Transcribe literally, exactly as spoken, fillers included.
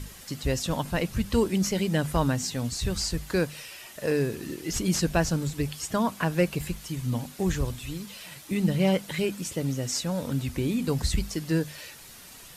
situation, enfin, est plutôt une série d'informations sur ce que euh, il se passe en Ouzbékistan, avec effectivement aujourd'hui une ré- réislamisation du pays, donc suite de